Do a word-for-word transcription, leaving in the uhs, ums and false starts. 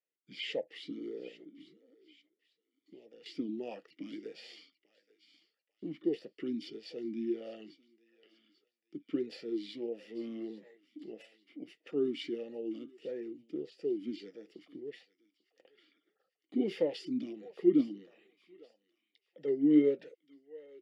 the shops are, well, they're still marked by this. And of course, the princess and the uh, the princes of, um, of of Prussia and all that, they they'll still visit it, of course. Kurfürstendamm, Kudamm. The word